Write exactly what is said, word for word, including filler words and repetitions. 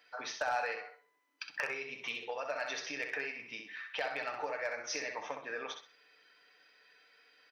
acquistare crediti o vadano a gestire crediti che abbiano ancora garanzie nei confronti dello Stato,